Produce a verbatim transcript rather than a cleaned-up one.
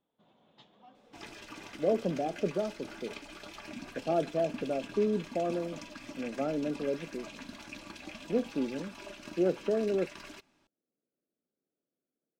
Welcome back to Droplet Space, the podcast about food, farming, and environmental education. This season, we are sharing the